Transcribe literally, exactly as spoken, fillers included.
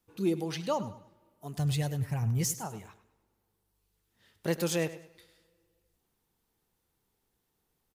Tu je Boží dom. On tam žiaden chrám nestavia. Pretože